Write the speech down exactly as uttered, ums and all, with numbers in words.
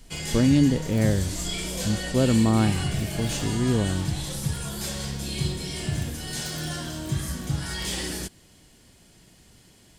sprang into air and fled a mile before she realized